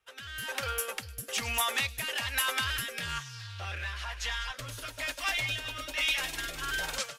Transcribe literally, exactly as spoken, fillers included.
चुमा में कराना माना तो राजा रुस के कोई लुधियाना।